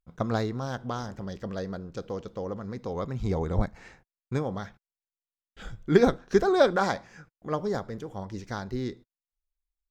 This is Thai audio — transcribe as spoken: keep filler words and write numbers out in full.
กำไรมากบ้างทำไมกำไรมันจะโตจะโตแล้วมันไม่โตแล้วมันเหี่ยวแล้วอะนึกออกมาเลือกคือถ้าเลือกได้เราก็อยากเป็นเจ้าของกิจการที่